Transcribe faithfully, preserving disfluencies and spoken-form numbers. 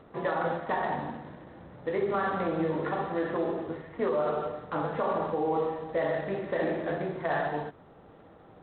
we understand that it might mean you will have to resort to the skewer and the chopping board, then be safe and be careful.